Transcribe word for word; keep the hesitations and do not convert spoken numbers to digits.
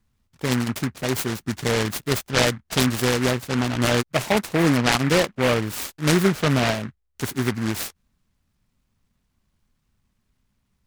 thing in two places because this thread changes it, the other thread might not know. The whole tooling around it was moving from a just ease of use